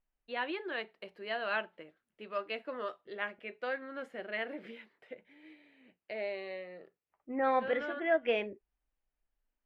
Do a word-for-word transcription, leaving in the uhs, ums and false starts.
Y habiendo est- estudiado arte, tipo que es como la que todo el mundo se re arrepiente. Eh, No, yo pero yo no, creo que